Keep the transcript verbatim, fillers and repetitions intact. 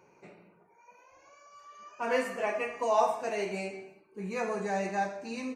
अब इस ब्रैकेट को ऑफ करेंगे तो ये हो जाएगा तीन